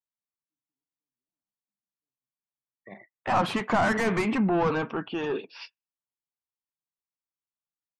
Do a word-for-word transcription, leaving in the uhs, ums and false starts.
É, acho que carga é bem de boa, né? Porque